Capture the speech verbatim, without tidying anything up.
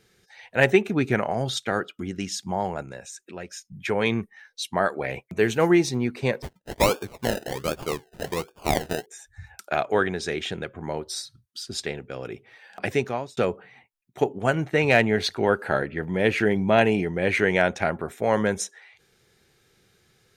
And I think we can all start really small on this. Like join SmartWay. There's no reason you can't start a uh, organization that promotes sustainability. I think also put one thing on your scorecard. You're measuring money, you're measuring on-time performance.